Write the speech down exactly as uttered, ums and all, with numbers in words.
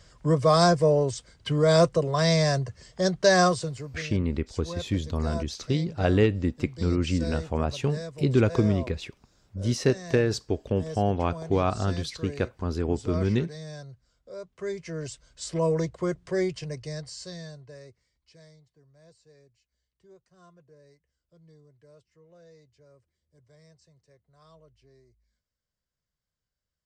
Chine et des processus dans l'industrie à l'aide des technologies de l'information et de la communication. dix-sept thèses pour comprendre à quoi Industrie quatre point zéro peut mener.